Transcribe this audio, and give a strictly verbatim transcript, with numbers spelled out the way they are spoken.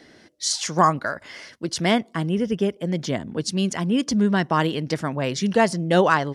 stronger, which meant I needed to get in the gym, which means I needed to move my body in different ways. You guys know I